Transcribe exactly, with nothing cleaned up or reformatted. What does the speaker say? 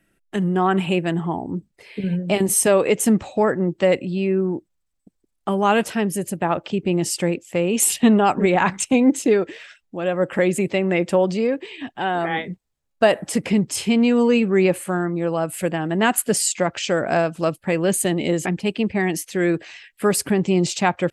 a non-haven home. Mm-hmm. And so it's important that you, a lot of times it's about keeping a straight face and not mm-hmm. reacting to whatever crazy thing they told you. Um, right. But to continually reaffirm your love for them. And that's the structure of Love, Pray, Listen is I'm taking parents through First Corinthians chapter